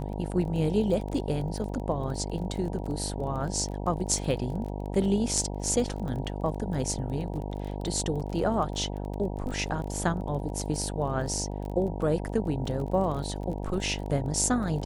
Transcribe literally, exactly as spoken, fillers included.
if we merely let the ends of the bars into the voussoirs of its heading, the least settlement of the masonry would distort the arch, or push up some of its voussoirs, or break the window bars, or push them aside.